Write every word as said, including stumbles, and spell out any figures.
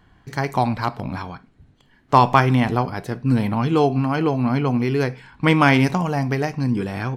คล้ายกองทัพของเราอะต่อไปเนี่ยเราอาจจะเหนื่อยน้อยลงน้อยลงน้อยลงเรื่อยๆใหม่ๆเนี่ยต้องเอาแรงไปแลกเงินอยู่แล้ว